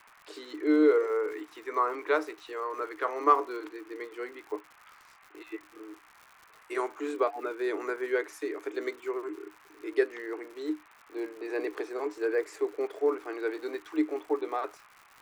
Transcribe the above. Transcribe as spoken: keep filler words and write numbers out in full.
qui, eux, euh, qui étaient dans la même classe et qui en avaient clairement marre de, de, des mecs du rugby, quoi. Et, et en plus, bah, on avait, on avait eu accès, en fait, les mecs du les gars du rugby de, des années précédentes, ils avaient accès au contrôle, enfin, ils nous avaient donné tous les contrôles de maths